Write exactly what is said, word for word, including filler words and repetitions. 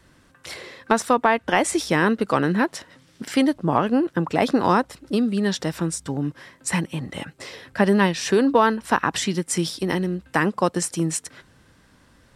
Was vor bald dreißig Jahren begonnen hat, findet morgen am gleichen Ort im Wiener Stephansdom sein Ende. Kardinal Schönborn verabschiedet sich in einem Dankgottesdienst